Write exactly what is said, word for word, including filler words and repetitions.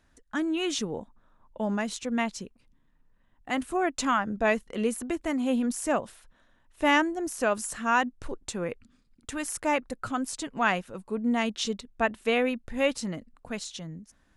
unusual, almost dramatic. And for a time both Elizabeth and he himself found themselves hard put to it to escape the constant wave of good-natured but very pertinent questions.